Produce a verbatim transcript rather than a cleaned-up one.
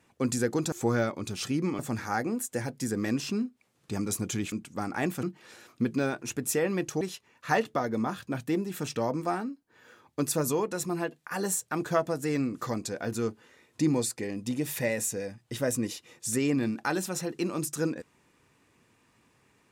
Und dieser Gunther, vorher unterschrieben von Hagens, der hat diese Menschen, die haben das natürlich und waren einverstanden, mit einer speziellen Methode haltbar gemacht, nachdem die verstorben waren. Und zwar so, dass man halt alles am Körper sehen konnte. Also die Muskeln, die Gefäße, ich weiß nicht, Sehnen, alles, was halt in uns drin ist.